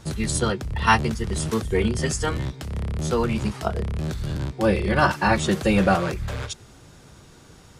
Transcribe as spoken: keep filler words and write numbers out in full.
used to like hack into the school's rating system. So what do you think about it? Wait, you're not actually thinking about like